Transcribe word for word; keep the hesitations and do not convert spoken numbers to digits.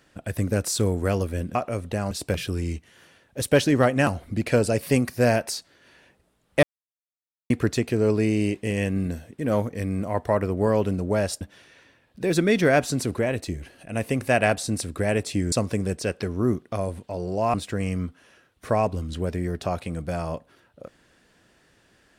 I think that's so relevant, out of down, especially, especially right now, because I think that particularly in, you know, in our part of the world, in the West, there's a major absence of gratitude. And I think that absence of gratitude is something that's at the root of a lot of stream problems, whether you're talking about